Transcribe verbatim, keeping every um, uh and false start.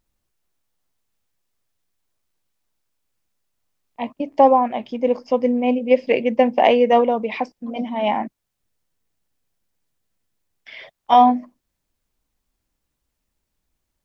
اكيد طبعا، اكيد الاقتصاد المالي بيفرق جدا في اي دولة وبيحسن منها يعني. اه.